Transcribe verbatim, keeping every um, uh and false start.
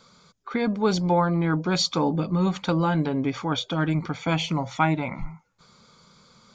Cribb was born near Bristol but moved to London before starting professional fighting.